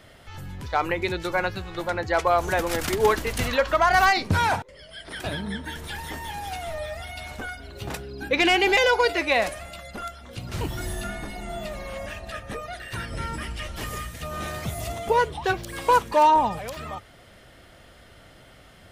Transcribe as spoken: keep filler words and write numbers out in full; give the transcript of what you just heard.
সামনে কিন্তু দোকান আছে, তো দোকানে যাবো আমরা এবং ওটিসি রিলোড করব। আরে ভাই এখানে এনিমি এলো কই থেকে? What the fuck off?